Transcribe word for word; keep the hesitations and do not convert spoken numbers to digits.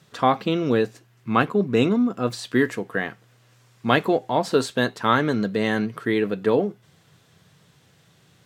talking with Michael Bingham of Spiritual Cramp. Michael also spent time in the band Creative Adult,